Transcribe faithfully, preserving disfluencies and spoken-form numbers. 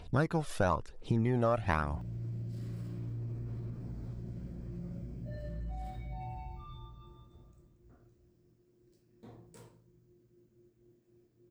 Michael felt he knew not how.